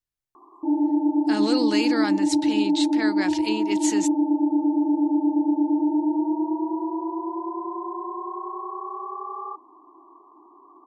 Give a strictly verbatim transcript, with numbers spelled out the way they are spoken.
A little later on this page, paragraph eight, it says,